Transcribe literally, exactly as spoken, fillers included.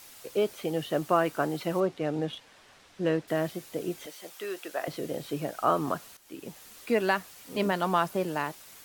etsinyt sen paikan, niin se hoitaja myös löytää sitten itse sen tyytyväisyyden siihen ammattiin. Kyllä, nimenomaan sillä, että